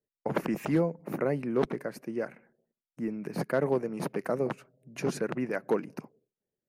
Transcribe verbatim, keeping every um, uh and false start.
ofició fray Lope Castellar, y en descargo de mis pecados yo serví de acólito.